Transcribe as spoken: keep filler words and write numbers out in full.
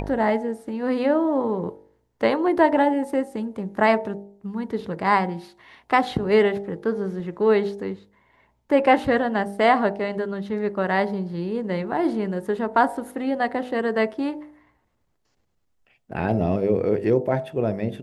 naturais, assim. O Rio tem muito a agradecer, sim. Tem praia para muitos lugares, cachoeiras para todos os gostos. Tem cachoeira na Serra, que eu ainda não tive coragem de ir, né? Imagina, se eu já passo frio na cachoeira daqui. Ah, não, eu, eu, eu particularmente